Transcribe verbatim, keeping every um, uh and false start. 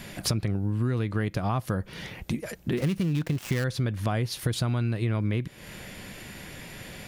something really great to offer. Do, anything you can share, some advice for someone that, you know, maybe